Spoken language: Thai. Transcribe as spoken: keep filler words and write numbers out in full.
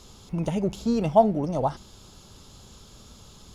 มึงจะให้กูขี้ในห้องกูหรือไงวะ